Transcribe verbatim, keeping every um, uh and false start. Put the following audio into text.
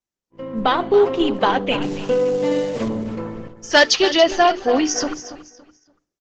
बापू की बातें। सच के जैसा कोई सुख